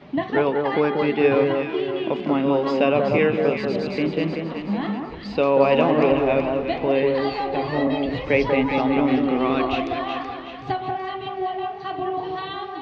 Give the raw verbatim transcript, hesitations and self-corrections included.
real quick video of my little setup here for this painting. So I don't really have a place at home to spray paint, so I'm doing in the garage.